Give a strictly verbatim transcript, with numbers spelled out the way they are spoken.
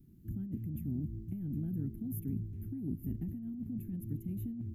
Climate control and leather upholstery prove that economical transportation